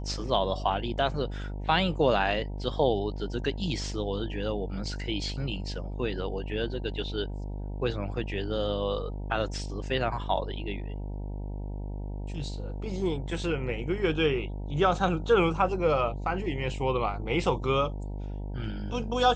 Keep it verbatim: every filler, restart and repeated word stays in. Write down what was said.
迟早的华丽，但是翻译过来之后的这个意思，我是觉得我们是可以心领神会的。我觉得这个就是为什么会觉得它的词非常好的一个原因。确实，毕竟就是每一个乐队一定要唱出，正如他这个番剧里面说的嘛，每一首歌，嗯，不不要